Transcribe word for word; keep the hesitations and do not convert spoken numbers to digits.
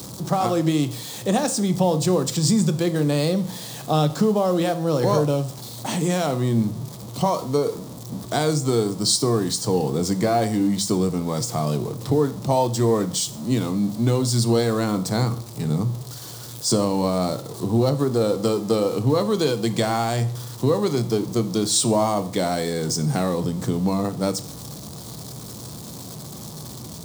probably be, it has to be Paul George because he's the bigger name. Uh, Kumar, we haven't really well, heard of. Yeah, I mean, Paul, the as the, the story's told, as a guy who used to live in West Hollywood, poor Paul George, you know, knows his way around town, you know? So uh, whoever the, the, the whoever the, the guy, whoever the, the, the, the suave guy is in Harold and Kumar, that's